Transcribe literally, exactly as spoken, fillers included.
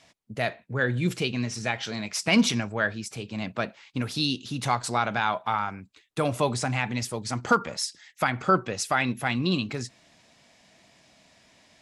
that where you've taken this is actually an extension of where he's taken it. But, you know, he, he talks a lot about, um, don't focus on happiness, focus on purpose, find purpose, find, find meaning. Cause